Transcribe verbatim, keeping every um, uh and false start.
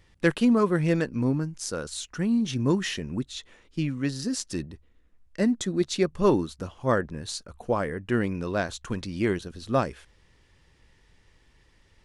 There came over him at moments a strange emotion which he resisted, and to which he opposed the hardness acquired during the last twenty years of his life.